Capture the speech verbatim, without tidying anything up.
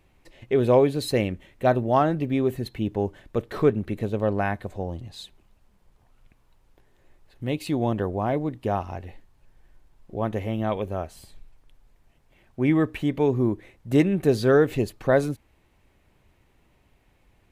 It was always the same. God wanted to be with his people, but couldn't because of our lack of holiness. It makes you wonder, why would God want to hang out with us? We were people who didn't deserve his presence.